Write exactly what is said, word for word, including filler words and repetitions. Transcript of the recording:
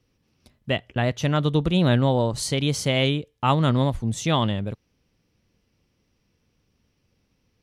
Beh, l'hai accennato tu prima, il nuovo Serie sei ha una nuova funzione. Per...